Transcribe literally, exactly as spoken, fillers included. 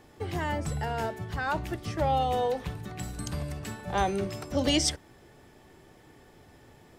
It has a Paw Patrol um, police